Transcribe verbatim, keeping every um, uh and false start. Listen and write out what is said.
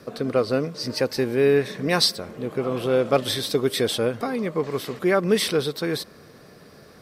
A tym razem z inicjatywy miasta. Nie ukrywam, że bardzo się z tego cieszę. Fajnie po prostu. Ja myślę, że to jest